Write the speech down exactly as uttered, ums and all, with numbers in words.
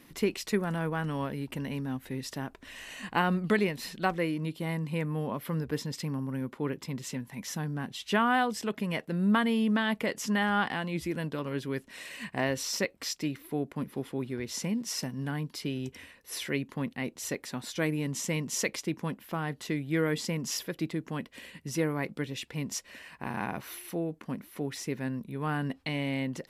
Text two one oh one or you can email First Up. Um, brilliant, lovely, and you can hear more from the business team on Morning Report at ten to seven. Thanks so much. Giles, looking at the money markets now, our New Zealand dollar is worth uh, sixty-four point four four U S cents, ninety-three point eight six Australian cents, sixty point five two Euro cents, fifty-two point oh eight British pence, uh, four point four seven yuan and